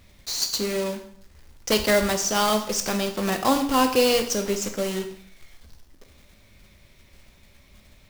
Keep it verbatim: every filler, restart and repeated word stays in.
to take care of myself is coming from my own pocket. So basically,